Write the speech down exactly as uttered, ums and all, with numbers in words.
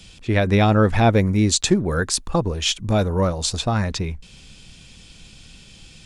She had the honor of having these two works published by the Royal Society.